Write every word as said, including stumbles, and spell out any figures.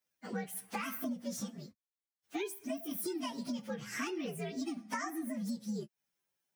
works fast and efficiently. First, let's assume that you can afford hundreds or even thousands of G P Us.